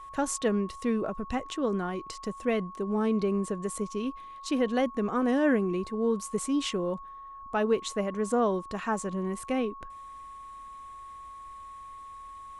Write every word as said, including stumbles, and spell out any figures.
Customed through a perpetual night to thread the windings of the city, she had led them unerringly towards the seashore, by which they had resolved to hazard an escape.